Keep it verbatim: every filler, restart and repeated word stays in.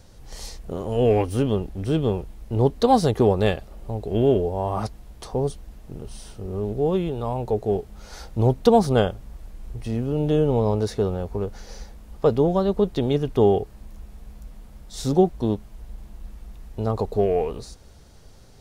おお、ずいぶん、ずいぶん乗ってますね、今日はね。なんか、おお、あっと、すごい、なんかこう、乗ってますね。自分で言うのもなんですけどね、これ、やっぱり動画でこうやって見ると、すごく、なんかこう、